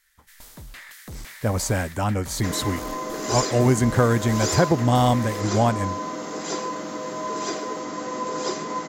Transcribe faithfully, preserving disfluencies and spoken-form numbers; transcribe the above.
That was sad. Dondo seems sweet. Always encouraging. That type of mom that you want in